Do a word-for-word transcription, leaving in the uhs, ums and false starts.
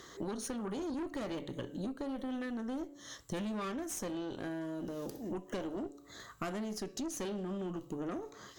ஒரு செல்லுடைய யூகாரியட்டுகள். யூகாரியட்டுகள் என்னது? தெளிவான செல் அந்த உட்கருவும் அதனை சுற்றி செல் நுண்ணுறுப்புகளும்